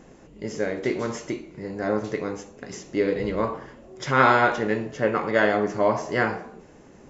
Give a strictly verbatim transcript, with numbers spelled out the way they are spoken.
it's like you take one stick and the other one take one like spear then you all charge and then try to knock the guy off his horse ya